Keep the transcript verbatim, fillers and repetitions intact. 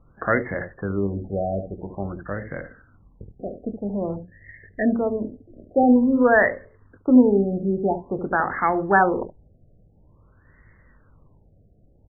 process to really drive the performance process. That's good to hear. And um, Jen, you were similarly enthusiastic about how well